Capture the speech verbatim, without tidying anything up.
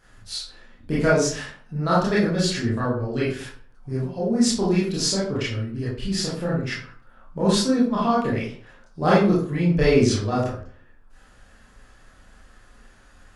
Because, not to make a mystery of our belief, we have always believed a secretary to be a piece of furniture, mostly of mahogany, lined with green baize or leather.